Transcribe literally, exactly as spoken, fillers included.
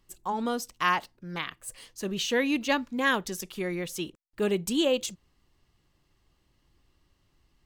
It's almost at max. So be sure you jump now to secure your seat. Go to D H